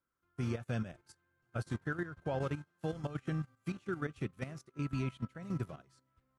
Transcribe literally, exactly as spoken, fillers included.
The F M X, a superior quality, full-motion, feature-rich advanced aviation training device